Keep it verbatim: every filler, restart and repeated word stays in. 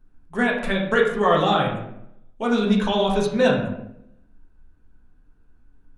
Grant can't break through our line. Why doesn't he call off his men?